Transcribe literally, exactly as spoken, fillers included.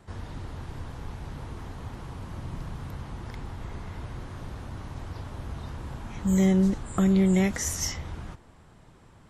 And then on your next